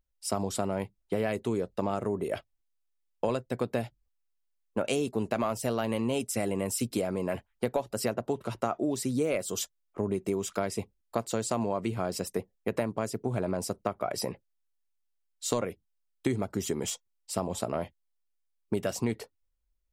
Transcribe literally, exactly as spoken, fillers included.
Samu sanoi ja jäi tuijottamaan Rudia. Oletteko te? No ei, kun tämä on sellainen neitseellinen sikiäminen, ja kohta sieltä putkahtaa uusi Jeesus, Rudi tiuskaisi, katsoi Samua vihaisesti ja tempaisi puhelemensa takaisin. Sori, tyhmä kysymys, Samu sanoi. Mitäs nyt?